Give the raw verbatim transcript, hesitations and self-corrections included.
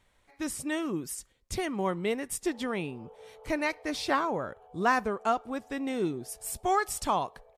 The snooze, ten more minutes to dream. Connect the shower, lather up with the news, sports talk,